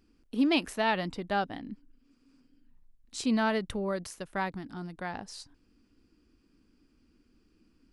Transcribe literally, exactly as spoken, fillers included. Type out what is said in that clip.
He makes that into dubbin. She nodded towards the fragment on the grass.